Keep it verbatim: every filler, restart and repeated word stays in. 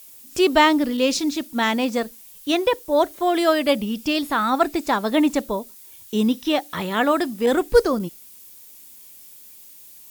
Bank relationship manager എന്റെ പോർട്ട്ഫോളിയോയുടെ details ആവർത്തിച്ച് അവഗണിച്ചപ്പോ എനിക്ക് അയാളോട് വെറുപ്പ് തോന്നി.